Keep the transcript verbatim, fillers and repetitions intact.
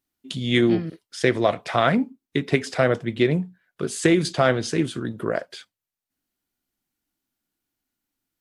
you mm. save a lot of time. It takes time at the beginning, but saves time and saves regret.